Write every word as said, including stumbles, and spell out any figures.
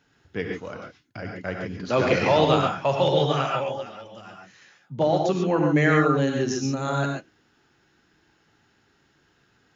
Bigfoot. I, I can just okay, hold on, hold on, hold on, hold on. Baltimore, Maryland is not